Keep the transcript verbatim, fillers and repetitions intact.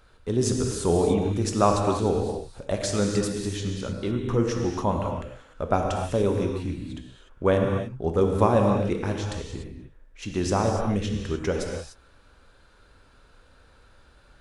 Elizabeth saw even this last resort for excellent dispositions and irreproachable conduct about to fail the accused, when, although violently agitated, she desired permission to address her.